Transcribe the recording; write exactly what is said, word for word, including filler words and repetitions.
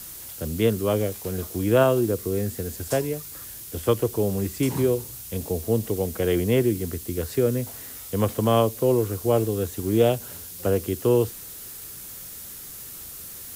también lo haga con el cuidado y la prudencia necesaria. Nosotros como municipio, en conjunto con Carabineros y Investigaciones, hemos tomado todos los resguardos de seguridad para que todos